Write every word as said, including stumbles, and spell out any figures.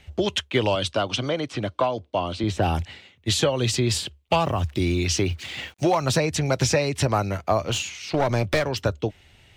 putkiloista, ja kun sä menit sinne kauppaan sisään, niin se oli siis paratiisi. Vuonna seitsemänkymmentäseitsemän äh, Suomeen perustettu